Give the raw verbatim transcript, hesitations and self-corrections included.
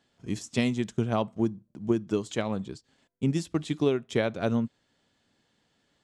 if Changeit could help with with those challenges. In this particular chat, I don't